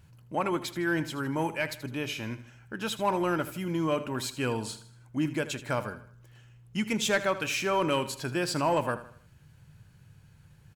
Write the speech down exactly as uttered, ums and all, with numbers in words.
Want to experience a remote expedition or just want to learn a few new outdoor skills? We've got you covered. You can check out the show notes to this and all of our